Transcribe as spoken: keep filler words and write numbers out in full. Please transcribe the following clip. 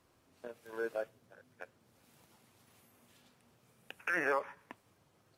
Really like that. There you go.